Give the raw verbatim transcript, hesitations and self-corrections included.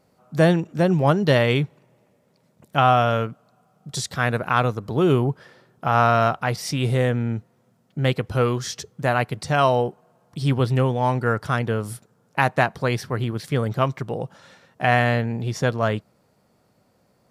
then then one day, uh, just kind of out of the blue, uh, I see him make a post that I could tell he was no longer kind of at that place where he was feeling comfortable. And he said, like,